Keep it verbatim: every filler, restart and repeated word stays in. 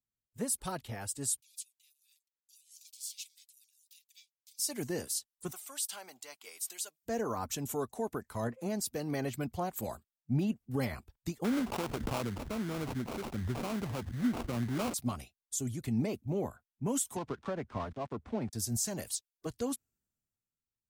This podcast is... Consider this. For the first time in decades, there's a better option for a corporate card and spend management platform. Meet Ramp, the only corporate card and spend management system designed to help you spend less money so you can make more. Most corporate credit cards offer points as incentives, but those